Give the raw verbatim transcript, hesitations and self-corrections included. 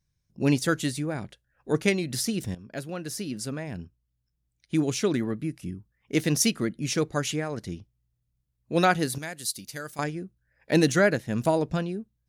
when he searches you out? Or can you deceive him as one deceives a man? He will surely rebuke you, if in secret you show partiality. Will not his majesty terrify you, and the dread of him fall upon you?